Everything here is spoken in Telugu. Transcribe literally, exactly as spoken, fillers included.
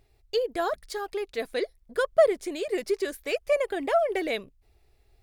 ఈ డార్క్ చాక్లెట్ ట్రఫుల్ గొప్ప రుచిని రుచి చూస్తే తినకుండా ఉండలేం.